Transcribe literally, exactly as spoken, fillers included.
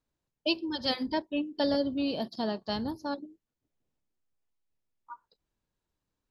एक magenta pink colour भी अच्छा लगता है ना साड़ी।